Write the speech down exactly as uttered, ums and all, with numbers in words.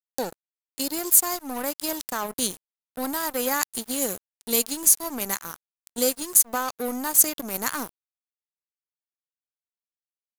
ᱤᱨᱟᱹᱞ ᱥᱟᱭ ᱢᱚᱬᱮ ᱜᱮᱞ ᱠᱟᱹᱣᱰᱤ ᱚᱱᱟ ᱨᱮᱭᱟᱜ ᱤᱭᱟᱹ ᱞᱮᱜᱤᱝᱥ ᱦᱚᱸ ᱢᱮᱱᱟᱜᱼᱟ, ᱞᱮᱜᱤᱝᱥ ᱵᱟ ᱳᱲᱱᱟ ᱥᱮᱴ ᱢᱮᱱᱟᱜᱼᱟ?